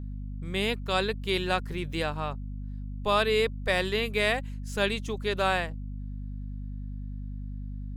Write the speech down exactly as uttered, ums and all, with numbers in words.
में कल्ल केला खरीदेआ हा पर एह् पैह्‌लें गै सड़ी चुके दा ऐ।